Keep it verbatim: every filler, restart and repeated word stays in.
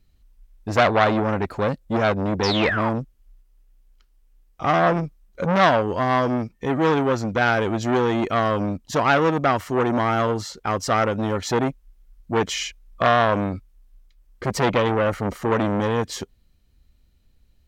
Is that why you wanted to quit? You had a new baby at home? Um, no, um, it really wasn't that. It was really, um, so I live about forty miles outside of New York City, which um, could take anywhere from forty minutes